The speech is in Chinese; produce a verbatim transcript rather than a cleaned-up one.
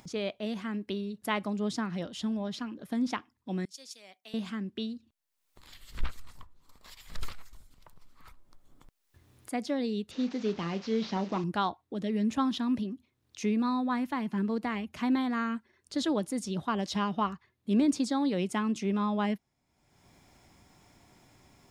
谢谢 A 和 B 在工作上还有生活上的分享。我们谢谢 A 和 B。 在这里替自己打一支小广告，我的原创商品橘猫 WiFi 帆布袋开卖啦！这是我自己画的插画，里面其中有一张橘猫 WiFi